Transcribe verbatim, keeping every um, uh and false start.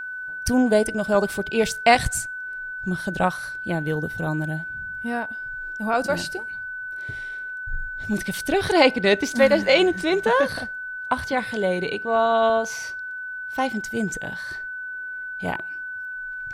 toen weet ik nog wel dat ik voor het eerst echt mijn gedrag ja, wilde veranderen. Ja. En hoe oud was ja. je toen? Moet ik even terugrekenen. Het is twintig eenentwintig. Acht jaar geleden. Ik was vijfentwintig. Ja.